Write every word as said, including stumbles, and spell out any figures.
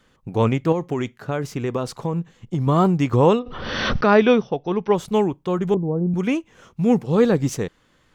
গণিতৰ পৰীক্ষাৰ চিলেবাছখন ইমান দীঘল, কাইলৈ সকলো প্ৰশ্নৰ উত্তৰ দিব নোৱাৰিম বুলি মোৰ ভয় লাগিছে।